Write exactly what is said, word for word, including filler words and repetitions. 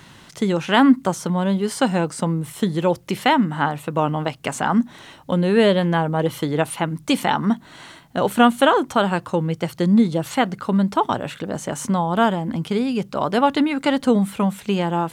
tioårsränta så var den ju så hög som fyra komma åttiofem här för bara någon vecka sedan. Och nu är den närmare fyra komma femtiofem. Och framförallt har det här kommit efter nya Fed-kommentarer skulle jag säga, snarare än, än kriget då. Det har varit en mjukare ton från flera